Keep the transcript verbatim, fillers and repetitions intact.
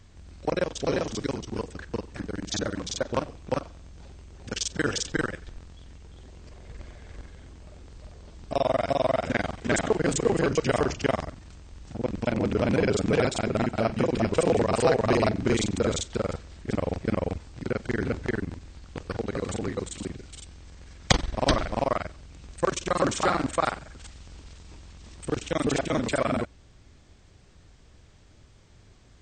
What else? What else goes with the book in thirty-seven? What? What? The Spirit. Spirit. All right. All right. Now, let's go. Let's go here to First John. I wasn't planning on doing this, and this. I, I, I told you before. I like being, I like being just, uh, you know, you know, get up here, get up here, and let the Holy Ghost, Holy Ghost lead us. All right. All right. First John. First John five. First John. First John chapter.